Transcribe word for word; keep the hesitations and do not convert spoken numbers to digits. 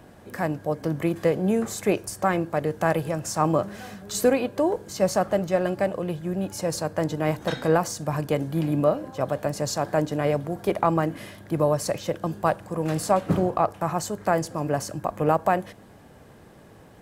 portal berita New Straits Times pada tarikh yang sama. Justru itu, siasatan dijalankan oleh Unit Siasatan Jenayah Terkelas bahagian D lima, Jabatan Siasatan Jenayah Bukit Aman di bawah Seksyen empat satu Akta Hasutan seribu sembilan ratus empat puluh lapan